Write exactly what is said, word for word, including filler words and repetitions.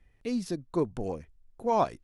He's a good boy, quite.